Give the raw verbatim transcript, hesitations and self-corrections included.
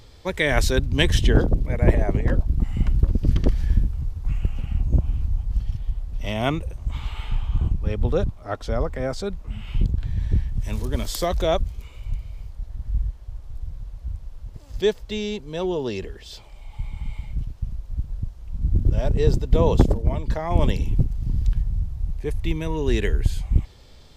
acid mixture that I have here, and labeled it oxalic acid, and we're going to suck up fifty milliliters. That is the dose for one colony, fifty milliliters.